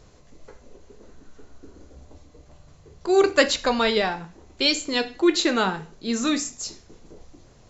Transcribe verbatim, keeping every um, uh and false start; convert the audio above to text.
Курточка моя, песня Кучина изусть.